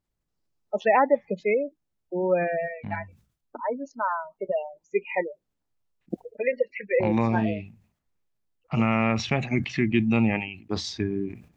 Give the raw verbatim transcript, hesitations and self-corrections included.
اصل قاعده في كافيه ويعني عايزه اسمع كده موسيقى حلوه. قولي انت بتحب ايه، تسمع ايه؟ والله أنا سمعت حاجات كتير جدا يعني، بس